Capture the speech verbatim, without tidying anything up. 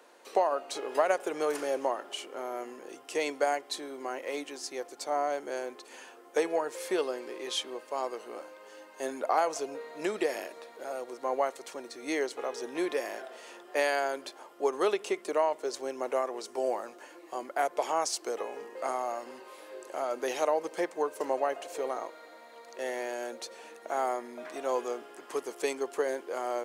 Sparked right after the Million Man March. Um, he came back to my agency at the time, and they weren't feeling the issue of fatherhood. And I was a new dad uh, with my wife for twenty-two years, but I was a new dad. And what really kicked it off is when my daughter was born um, at the hospital. Um, uh, they had all the paperwork for my wife to fill out. And, um, you know, the, put the fingerprint uh,